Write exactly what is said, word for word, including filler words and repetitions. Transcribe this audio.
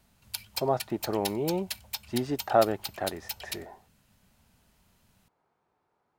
토마스 디트롱이 지지 탑의 기타리스트.